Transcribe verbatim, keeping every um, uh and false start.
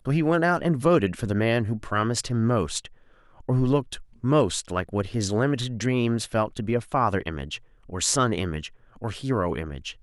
but he went out and voted for the man who promised him most, or who looked most like what his limited dreams felt to be a father image, or son image, or hero image.